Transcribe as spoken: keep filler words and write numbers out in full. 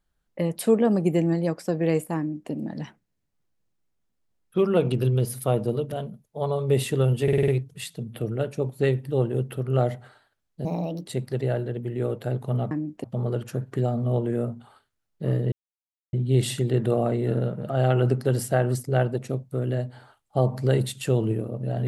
E, turla mı gidilmeli yoksa bireysel mi gidilmeli? Turla gidilmesi faydalı. Ben on on beş yıl önce gitmiştim turla. Çok zevkli oluyor. Turlar e, gidecekleri yerleri biliyor. Otel Yani konaklamaları çok planlı oluyor. E, Yeşili, doğayı ayarladıkları servisler de çok böyle halkla iç içe oluyor. Yani